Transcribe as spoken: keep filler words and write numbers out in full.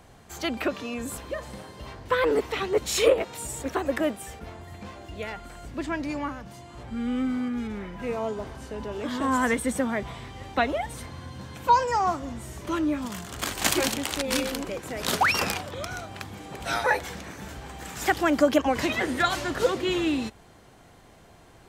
Roasted cookies. Yes. Finally found the chips. We found the goods. Yes. Which one do you want? Mmm. They all look so delicious. Ah, this is so hard. Funyuns? Funyuns. Funyuns. Interesting. Step one, go get more cookies. I just dropped the cookie.